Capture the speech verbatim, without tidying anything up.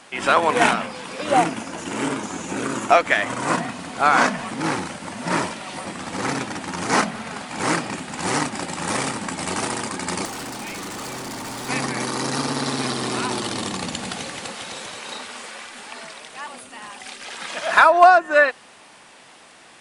I want to know. Okay. Alright. How was it?